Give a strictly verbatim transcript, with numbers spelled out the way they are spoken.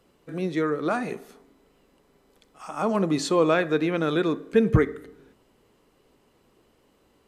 It means you're alive. I want to be so alive that even a little pinprick